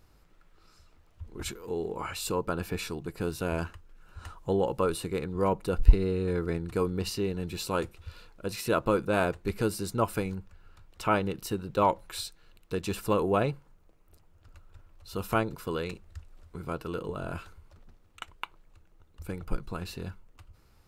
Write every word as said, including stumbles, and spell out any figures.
which oh, is so beneficial because uh, a lot of boats are getting robbed up here and going missing, and just like as you see that boat there, because there's nothing tying it to the docks, they just float away. So thankfully we've had a little uh, thing put in place here.